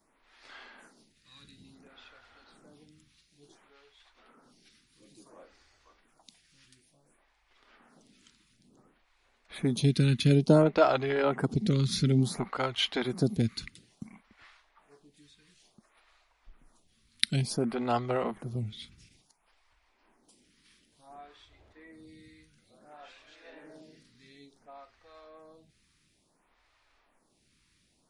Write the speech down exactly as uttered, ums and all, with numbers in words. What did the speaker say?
Šri Chaitanya Charitamrita, Adhyaya, kapitola sedm, sloka čtyřicet pět. I said the number of the verse.